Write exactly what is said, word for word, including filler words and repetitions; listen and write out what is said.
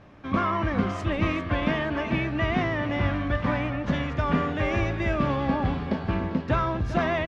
Morning, sleepy in the evening, in between she's gonna leave you. Don't say